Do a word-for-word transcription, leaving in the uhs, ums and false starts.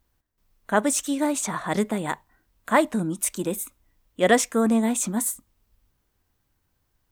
株式会社春田屋、海藤美月です。よろしくお願いします。